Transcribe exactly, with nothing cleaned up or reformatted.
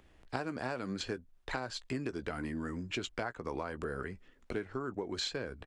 Adam Adams had passed into the dining room just back of the library, but had heard what was said.